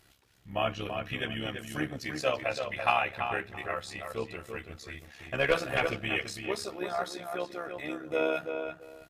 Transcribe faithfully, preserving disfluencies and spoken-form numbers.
modulate. The P W M frequency itself has to be high compared to the R C filter frequency. And there doesn't have to be explicitly an R C filter in the